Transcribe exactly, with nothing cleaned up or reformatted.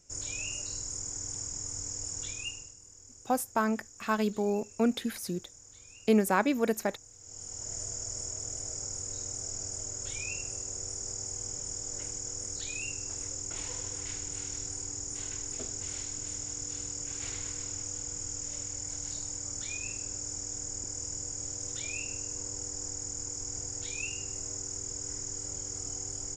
Postbank, Haribo und TÜV Süd. Innosabi wurde zweitausend